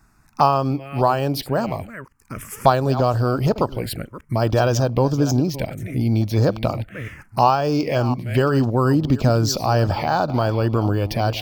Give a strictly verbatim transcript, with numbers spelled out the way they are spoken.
Um, Ryan's grandma finally got her hip replacement. My dad has had both of his knees done. He needs a hip done. I am very worried because I have had my labrum reattached